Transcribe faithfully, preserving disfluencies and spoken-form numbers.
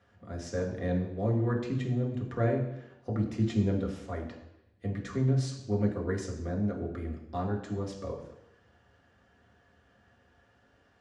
I said, and while you are teaching them to pray, I'll be teaching them to fight. And between us, we'll make a race of men that will be an honor to us both.